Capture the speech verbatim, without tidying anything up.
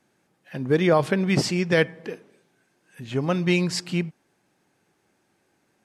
And very often we see that human beings keep